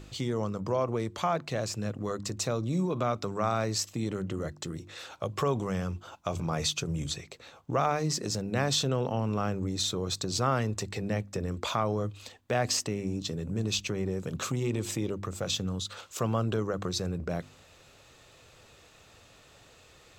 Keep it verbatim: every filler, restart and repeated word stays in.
here on the Broadway Podcast Network to tell you about the Rise Theater Directory, a program of Maestro Music. Rise is a national online resource designed to connect and empower backstage and administrative and creative theater professionals from underrepresented backgrounds.